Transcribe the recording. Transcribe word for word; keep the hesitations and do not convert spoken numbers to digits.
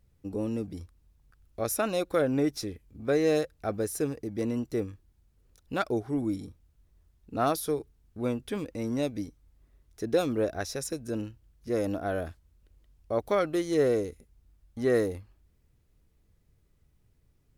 gon no bi. Ɔsane kɔɔ n'ekyir bɛyɛ abasam ebien ntam, na ohuruwii. Nanso oenntum nnya bi te dɛ mbrɛ ahyɛsede no yɛe no ara. Ɔkɔɔ do yɛɛ yɛɛ